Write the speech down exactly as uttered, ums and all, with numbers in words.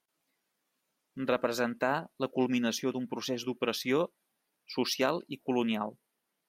Representà la culminació d'un procés d'opressió social i colonial.